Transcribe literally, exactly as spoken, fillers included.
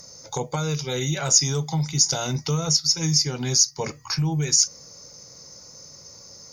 La Copa del Rey ha sido conquistada en todas sus ediciones por clubes.